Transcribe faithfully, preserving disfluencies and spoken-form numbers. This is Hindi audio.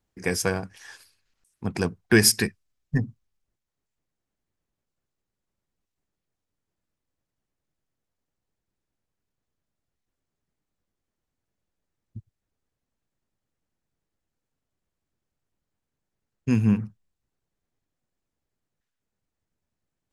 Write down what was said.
कैसा मतलब ट्विस्ट। हम्म।